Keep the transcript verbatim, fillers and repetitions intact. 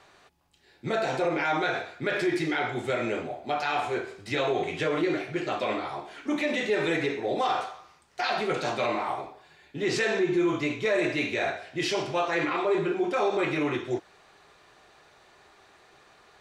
ما تهضر مع ما ما تريتي مع الجوفرنمون، ما تعرف ديالوغي. جاو ليا ما حبيت نهضر معاهم. لو كان جيتي فري ديبلومات تعرف كيفاش تهضر معاهم. لي زالمي يديروا دي كاري دي كار، لي شونط باطاي معمرين بالموتى هما يديروا لي بول.